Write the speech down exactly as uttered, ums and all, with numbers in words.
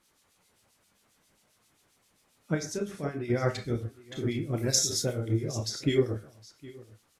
I still find the article to be unnecessarily obscure.